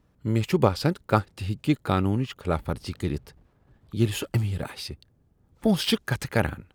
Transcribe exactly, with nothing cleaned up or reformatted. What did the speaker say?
مےٚ چھ باسان کانٛہہ تہ ہیٚکہ قانونٕچ خلاف ورزی کٔرتھ ییٚلہ سہ امیر آسہ۔ پونٛسہٕ چھ کتھٕ کران!